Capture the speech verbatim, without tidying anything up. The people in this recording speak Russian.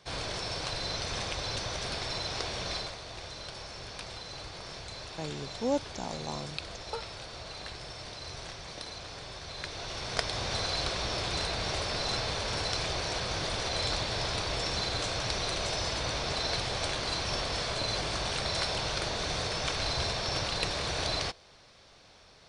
А его талант.